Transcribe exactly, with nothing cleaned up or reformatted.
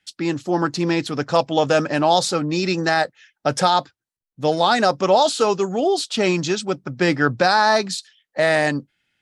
being former teammates with a couple of them, and also needing that atop the lineup, but also the rules changes with the bigger bags and